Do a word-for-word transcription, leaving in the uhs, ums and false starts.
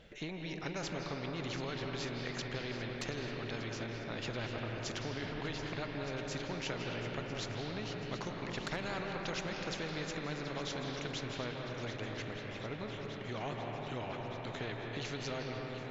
irgendwie anders mal kombiniert. Ich wollte ein bisschen experimentell unterwegs sein. Ich hatte einfach noch eine Zitrone übrig und habe eine Zitronenscheibe da reingepackt, ein bisschen Honig. Mal gucken. Ich habe keine Ahnung, ob das schmeckt. Das werden wir jetzt gemeinsam herausfinden. Im schlimmsten Fall sage ich, das schmeckt nicht. Warte mal. Ja, ja, okay. Ich würde sagen,